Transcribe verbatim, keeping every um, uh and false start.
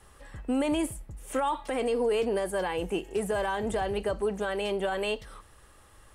Mini frock पहने हुए नजर आई थी। इस दौरान जानवी कपूर जाने अनजाने